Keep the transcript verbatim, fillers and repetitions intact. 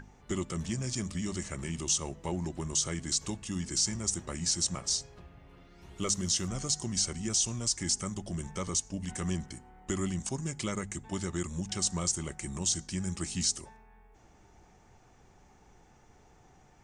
Pero también hay en Río de Janeiro, Sao Paulo, Buenos Aires, Tokio y decenas de países más. Las mencionadas comisarías son las que están documentadas públicamente, pero el informe aclara que puede haber muchas más de las que no se tienen registro.